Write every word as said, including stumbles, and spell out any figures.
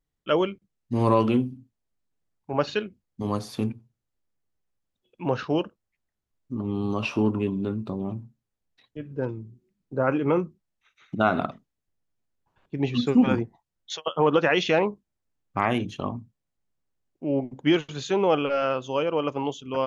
الأول. هو راجل. ممثل. ممثل. مشهور. مشهور جدا طبعا. جدا. ده عادل إمام. لا لا. أكيد مش بالسهولة مشهور. دي. سو- هو دلوقتي عايش يعني؟ عايش اه. وكبير في السن ولا صغير ولا في النص اللي هو